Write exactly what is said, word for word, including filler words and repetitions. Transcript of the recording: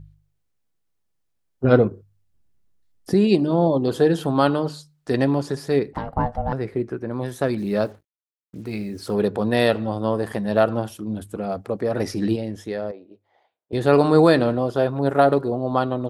Claro. Sí, no, los seres humanos tenemos ese, tal cual tú lo has descrito, tenemos esa habilidad de sobreponernos, ¿no? De generarnos nuestra propia resiliencia y, y es algo muy bueno, ¿no? O sea, es muy raro que un humano no